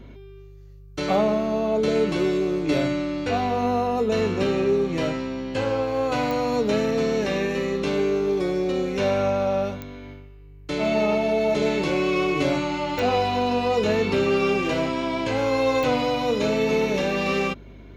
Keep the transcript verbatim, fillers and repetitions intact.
Alleluia, alleluia, alleluia, alleluia, alleluia, alleluia.